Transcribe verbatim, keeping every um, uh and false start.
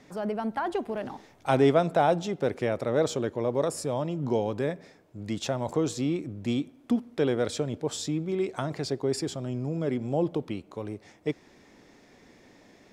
Ha dei vantaggi oppure no? Ha dei vantaggi perché attraverso le collaborazioni gode, diciamo così, di tutte le versioni possibili, anche se questi sono in numeri molto piccoli. E